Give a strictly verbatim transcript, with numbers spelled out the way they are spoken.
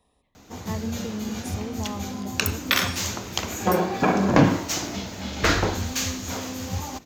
Having been so long in the Philippines.